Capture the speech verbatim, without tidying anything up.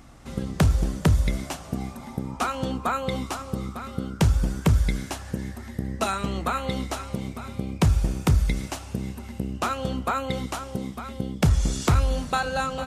Bang bang bang bang bang bang bang bang bang bang bang bang balang